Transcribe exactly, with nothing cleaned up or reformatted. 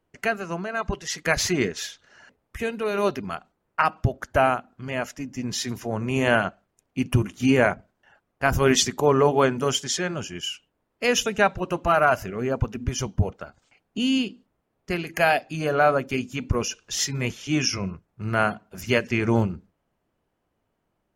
δεδομένα από τις εικασίες. Ποιο είναι το ερώτημα? Αποκτά με αυτή την συμφωνία η Τουρκία καθοριστικό λόγο εντός της Ένωσης, έστω και από το παράθυρο ή από την πίσω πόρτα, ή τελικά η Ελλάδα και η Κύπρος συνεχίζουν να διατηρούν